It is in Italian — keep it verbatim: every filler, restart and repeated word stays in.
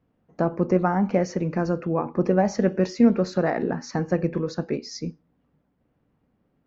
Poteva anche essere in casa tua, poteva essere persino tua sorella, senza che tu lo sapessi.